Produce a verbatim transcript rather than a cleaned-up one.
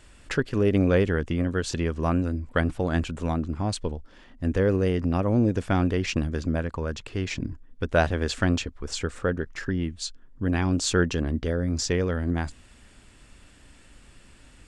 Matriculating later at the University of London, Grenfell entered the London Hospital, and there laid not only the foundation of his medical education, but that of his friendship with Sir Frederick Treves, renowned surgeon and daring sailor and master.